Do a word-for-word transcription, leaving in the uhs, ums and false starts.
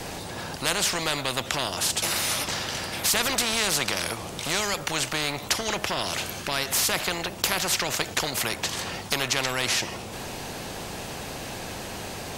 Let us remember the past. seventy years ago, Europe was being torn apart by its second catastrophic conflict in a generation.